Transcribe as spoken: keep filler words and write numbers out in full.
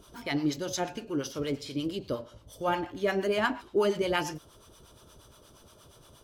mis dos artículos sobre el chiringuito Juan y Andrea o el de las